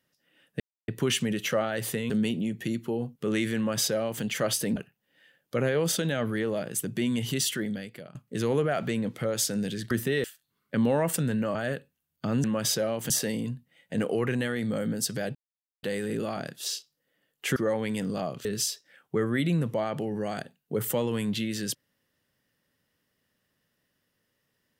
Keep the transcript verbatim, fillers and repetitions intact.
They push me to try things, to meet new people, believe in myself and trusting God. But I also now realize that being a history maker is all about being a person that is truth. And more often than not, under myself and seen in ordinary moments of our daily lives. True growing in love is we're reading the Bible right. We're following Jesus.